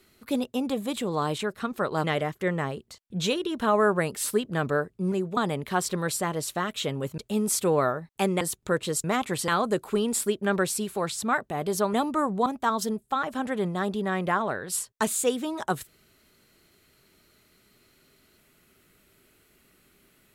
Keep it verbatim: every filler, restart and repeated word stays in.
You can individualize your comfort level night after night. J D Power ranks Sleep Number number one in customer satisfaction with in-store. And has purchased mattresses. Now the Queen Sleep Number C four Smart Bed is on number one thousand five hundred ninety-nine dollars. A saving of